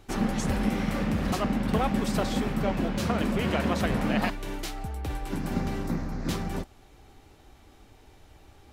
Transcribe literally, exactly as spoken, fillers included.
ただトラップした瞬間もかなり雰囲気ありましたけどね。